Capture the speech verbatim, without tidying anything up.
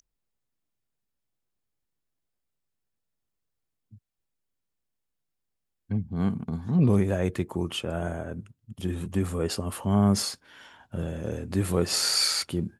Mhm, mhm. Bon, il a été coach à The, The Voice en France, euh, The Voice Qué-